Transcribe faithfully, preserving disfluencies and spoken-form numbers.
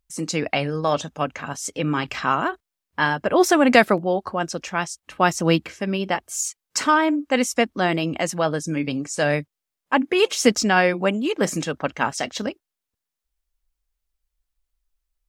listen to a lot of podcasts in my car, uh, but also when I go for a walk once or twice, twice a week. For me, that's time that is spent learning as well as moving. So I'd be interested to know when you listen to a podcast, actually.